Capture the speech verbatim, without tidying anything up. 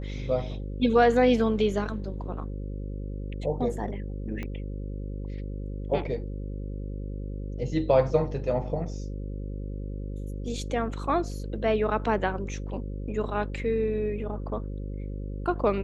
D'accord. Les voisins, ils ont des armes, donc voilà. Je Ok. pense que ça a l'air logique. Mm. Ok. Et si par exemple tu étais en France? Si j'étais en France, ben, il n'y aura pas d'armes du coup. Il y aura que. Il y aura quoi? Quoi comme